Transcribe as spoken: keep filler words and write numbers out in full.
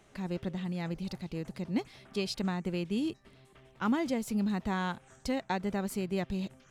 කාව්‍ය ප්‍රධානියා විදිහට කටයුතු කරන ජ්‍යෙෂ්ඨ මාධ්‍යවේදී අමල් ජයසිංහ මහතාට අද දවසේදී අපේ